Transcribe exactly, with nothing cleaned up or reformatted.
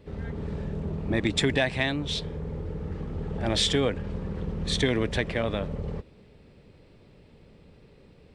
maybe two deckhands, and a steward. The steward would take care of the